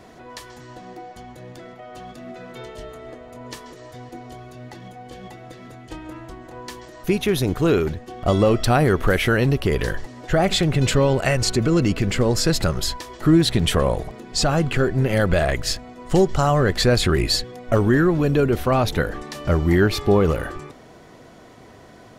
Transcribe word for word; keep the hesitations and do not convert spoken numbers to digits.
Features include a low tire pressure indicator, traction control and stability control systems, cruise control, side curtain airbags, full power accessories, a rear window defroster, a rear spoiler,